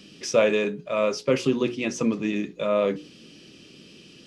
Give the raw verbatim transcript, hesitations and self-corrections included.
excited, uh, especially looking at some of the uh,